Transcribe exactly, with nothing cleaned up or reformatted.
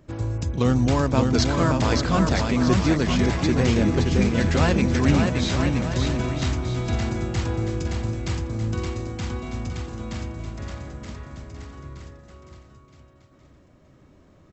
Learn more about Learn this more car about by contacting the dealership today and pursue your driving dreams.